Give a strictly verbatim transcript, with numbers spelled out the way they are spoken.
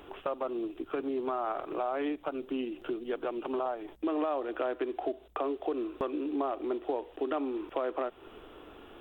สถาบันที่เคยมีมาหลายพันปีถูกเหยียบย่ำทำลายเมืองลาวได้กลายเป็นคุกขังคนส่วนมากมันพวกผู้นำฝ่ายพระ